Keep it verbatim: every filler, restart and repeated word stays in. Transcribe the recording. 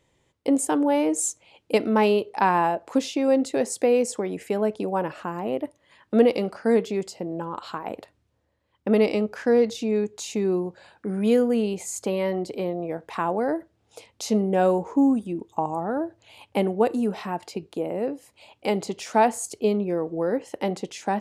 in some ways. It might uh, push you into a space where you feel like you want to hide. I'm going to encourage you to not hide. I'm going to encourage you to really stand in your power, to know who you are and what you have to give, and to trust in your worth and to trust